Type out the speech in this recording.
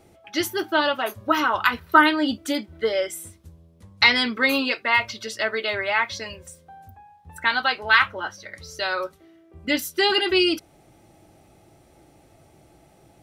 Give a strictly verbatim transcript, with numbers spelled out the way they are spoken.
just the thought of like, wow, I finally did this, and then bringing it back to just everyday reactions, it's kind of like lackluster. So there's still gonna be